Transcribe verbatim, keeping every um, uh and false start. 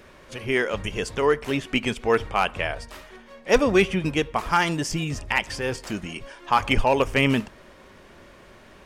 Here of the Historically Speaking Sports Podcast. Ever wish you can get behind the scenes access to the Hockey Hall of Fame and